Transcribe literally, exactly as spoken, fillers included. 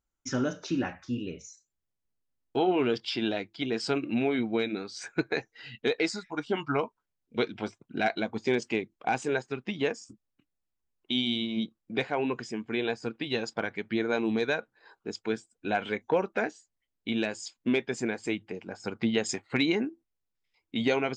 son los chilaquiles. Oh, los chilaquiles son muy buenos. E- Esos, por ejemplo, bu- pues la, la cuestión es que hacen las tortillas y deja uno que se enfríen las tortillas para que pierdan humedad. Después las recortas y las metes en aceite. Las tortillas se fríen y ya una vez